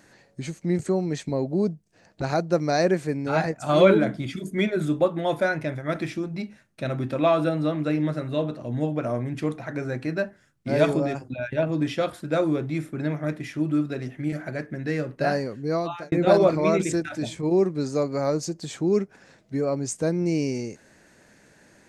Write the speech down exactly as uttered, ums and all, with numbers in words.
يشوف مين فيهم مش موجود، لحد ما عرف ان ع- واحد هقول فيهم. لك يشوف مين الضباط، ما هو فعلا كان في حمايه الشهود دي كانوا بيطلعوا زي نظام، زي مثلا ضابط او مخبر او امين شرطه حاجه زي كده، ياخد ال... ايوه ياخد الشخص ده ويوديه في برنامج حمايه الشهود ويفضل يحميه وحاجات من دي وبتاع، ايوه، بيقعد وقعد تقريبا يدور مين حوار اللي ست اختفى. شهور بالظبط، حوالي ست شهور بيبقى مستني